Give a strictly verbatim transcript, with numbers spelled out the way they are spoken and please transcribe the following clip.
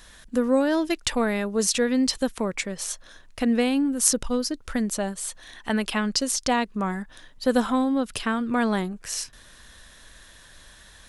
The Royal Victoria was driven to the fortress, conveying the supposed princess and the Countess Dagmar to the home of Count Marlanx.